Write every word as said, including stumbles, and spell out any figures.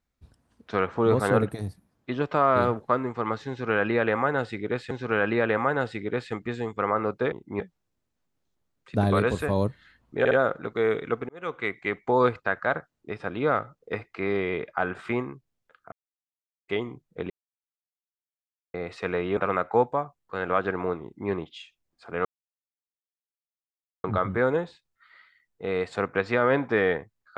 sobre el fútbol en ¿Vos sobre general. qué? Y yo estaba Sí. buscando información sobre la liga alemana, si querés, sobre la liga alemana, si querés, empiezo informándote, mi- si te Dale, por parece. favor. Mira, lo que, lo primero que, que puedo destacar de esta liga es que al fin Kane el- eh, se le dio una copa con el Bayern Muni- Múnich. Salieron Ujú. campeones. Eh, sorpresivamente.